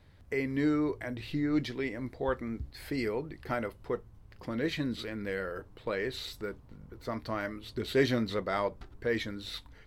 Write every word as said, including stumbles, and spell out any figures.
a new and hugely important field, kind of put clinicians in their place, that sometimes decisions about patients